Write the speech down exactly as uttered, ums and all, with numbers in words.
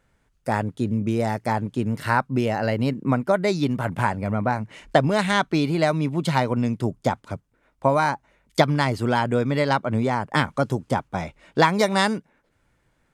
การกินเบียร์การกินคราฟต์เบียร์อะไรนี่มันก็ได้ยินผ่านๆกันมาบ้างแต่เมื่อห้าปีที่แล้วมีผู้ชายคนนึงถูกจับครับเพราะว่าจำหน่ายสุราโดยไม่ได้รับอนุญาตอ้าวก็ถูกจับไปหลังจากนั้น